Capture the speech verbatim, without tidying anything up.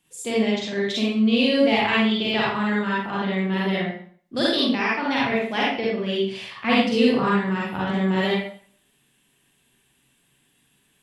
in the church and knew that I needed to honor my father and mother. Looking back on that reflectively, I do honor my father and mother.